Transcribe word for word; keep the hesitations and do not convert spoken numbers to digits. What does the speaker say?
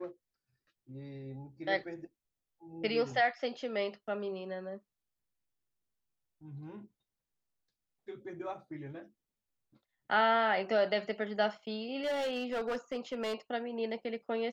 e não queria é, perder o... Cria um certo sentimento com a menina, né? Uhum. Ele perdeu a filha, né? Ah, então deve ter perdido a filha e jogou esse sentimento pra menina que ele conheceu.